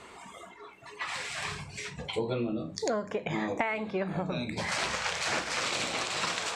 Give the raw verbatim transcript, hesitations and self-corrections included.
Okay madam. Okay, thank you.